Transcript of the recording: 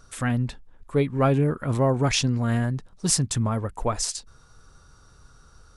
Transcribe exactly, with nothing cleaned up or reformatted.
Friend, great writer of our Russian land, listen to my request.